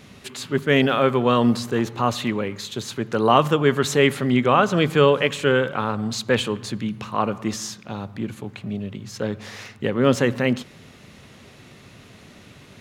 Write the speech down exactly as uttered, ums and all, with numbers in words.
We've been overwhelmed these past few weeks just with the love that we've received from you guys, and we feel extra um, special to be part of this uh, beautiful community. So, yeah, we want to say thank you.